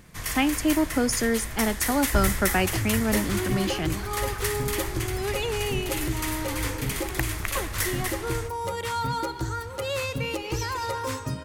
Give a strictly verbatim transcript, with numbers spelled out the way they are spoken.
Timetable posters and a telephone provide train running information.